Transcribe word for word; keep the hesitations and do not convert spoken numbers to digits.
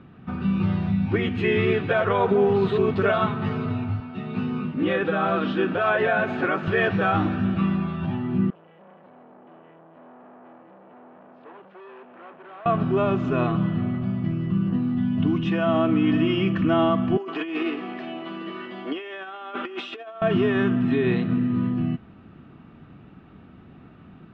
Выйти в дорогу с утра, не дожидаясь рассвета. В глаза тучами лик напудрит, не обещает день.